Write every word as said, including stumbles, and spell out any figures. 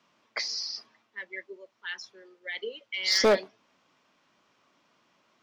Have your Google Classroom ready, and sure.